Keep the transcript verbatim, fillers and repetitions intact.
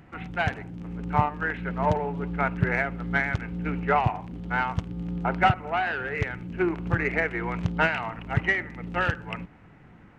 Static from the Congress and all over the country having a man and two jobs. Now, I've got Larry and two pretty heavy ones now, and I gave him a third one.